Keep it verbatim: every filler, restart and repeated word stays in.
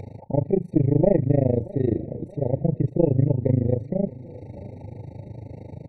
En fait, ce jeu-là, eh bien, c'est raconte l'histoire d'une organisation